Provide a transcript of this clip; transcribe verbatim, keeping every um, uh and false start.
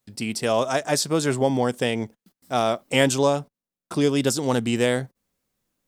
detail. I, I suppose there's one more thing. Uh, Angela clearly doesn't want to be there.